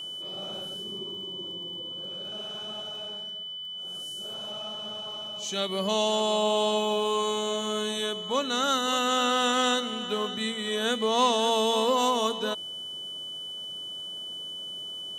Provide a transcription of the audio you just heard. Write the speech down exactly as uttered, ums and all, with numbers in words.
شبهای بلند و بی عبادت